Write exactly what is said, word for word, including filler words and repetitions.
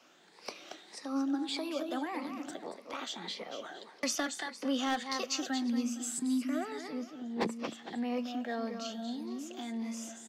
So I'm going to show you what they're wearing. It's like a little fashion show. First up, we have Kit. She's wearing these sneakers, these American Girl jeans, and this